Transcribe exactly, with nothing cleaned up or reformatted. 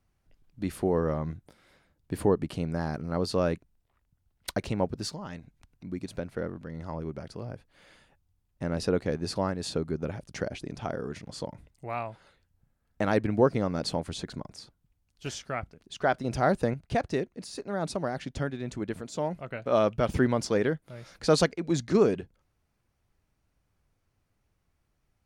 before um, before it became that. And I was like, I came up with this line. We could spend forever bringing Hollywood back to life. And I said, okay, this line is so good that I have to trash the entire original song. Wow. And I'd been working on that song for six months. Just scrapped it. Scrapped the entire thing. Kept it. It's sitting around somewhere. I actually turned it into a different song. Okay. Uh, about three months later. Nice. Because I was like, it was good.